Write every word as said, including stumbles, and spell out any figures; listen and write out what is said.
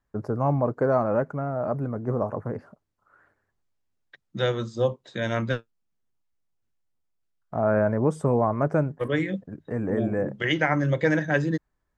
تنمر كده على ركنة قبل ما تجيب العربية. ده بالظبط، يعني عندنا آه يعني بص هو عامة ال عربية ال ال وبعيد عن المكان اللي احنا عايزين.